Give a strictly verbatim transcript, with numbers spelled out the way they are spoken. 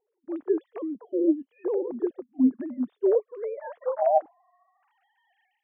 Was there some cold chill of disappointment in store for me after all?